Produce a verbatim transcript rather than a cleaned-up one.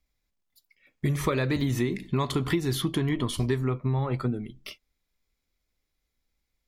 Une fois labellisée, l'entreprise est soutenue dans son développement économique.